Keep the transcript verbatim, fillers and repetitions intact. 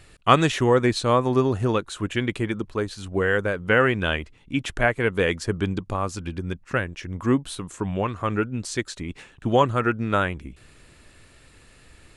On the shore they saw the little hillocks which indicated the places where, that very night, each packet of eggs had been deposited in the trench in groups of from one hundred sixty to one hundred ninety.